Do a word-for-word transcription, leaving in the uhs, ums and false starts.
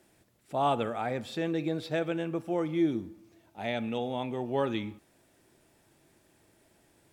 Father, I have sinned against heaven and before you. I am no longer worthy